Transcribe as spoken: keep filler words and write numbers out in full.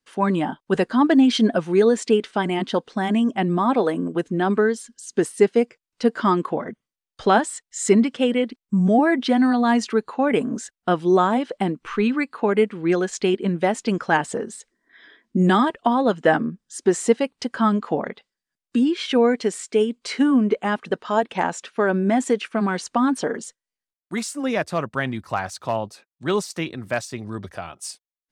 California, with a combination of real estate financial planning and modeling with numbers specific to Concord, plus syndicated, more generalized recordings of live and pre-recorded real estate investing classes, not all of them specific to Concord. Be sure to stay tuned after the podcast for a message from our sponsors. Recently, I taught a brand new class called Real Estate Investing Rubicons.